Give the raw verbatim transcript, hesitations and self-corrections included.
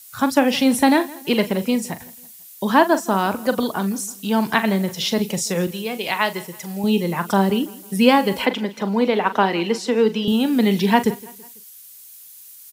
خمسة وعشرين سنة إلى ثلاثين سنة. وهذا صار قبل أمس يوم أعلنت الشركة السعودية لإعادة التمويل العقاري زيادة حجم التمويل العقاري للسعوديين من الجهات